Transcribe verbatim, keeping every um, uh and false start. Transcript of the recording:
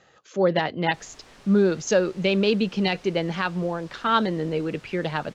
for that next move. So they may be connected and have more in common than they would appear to have at